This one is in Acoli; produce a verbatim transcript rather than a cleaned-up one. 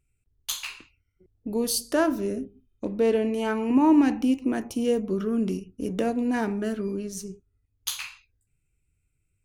Gustave obedo niang mo madit ma tye Burundi i dog nam me Ruizi.